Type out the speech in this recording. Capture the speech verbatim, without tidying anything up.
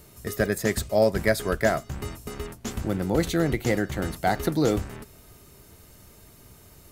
is that it takes all the guesswork out. When the moisture indicator turns back to blue,